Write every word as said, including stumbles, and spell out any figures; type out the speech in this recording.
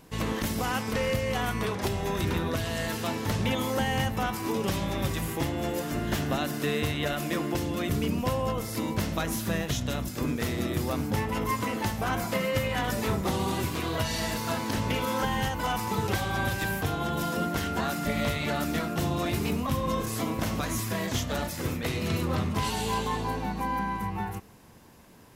Bateia meu boi, me leva, me leva por onde for. Bateia meu boi, mimoso, faz festa pro meu amor. Bateia meu boi, me leva, me leva por onde for. Bateia meu boi, mimoso, faz festa pro meu amor.